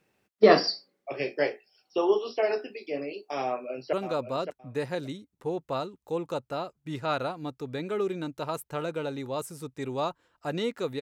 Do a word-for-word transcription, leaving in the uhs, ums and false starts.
Yes. Okay, great. So we'll just start at the beginning. Um, and start, Aurangabad, Delhi, Bhopal, Kolkata, Bihar ಮತ್ತು ಬೆಂಗಳೂರಿನಂತಹ ಸ್ಥಳಗಳಲ್ಲಿ ವಾಸಿಸುತ್ತಿರುವ ಅನೇಕ